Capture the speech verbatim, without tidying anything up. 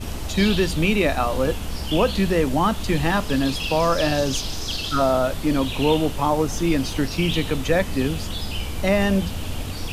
to this media outlet, what do they want to happen as far as, uh, you know, global policy and strategic objectives? And